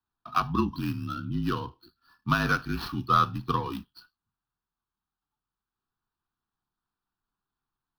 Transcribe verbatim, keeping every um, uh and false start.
a Brooklyn, New York, ma era cresciuta a Detroit.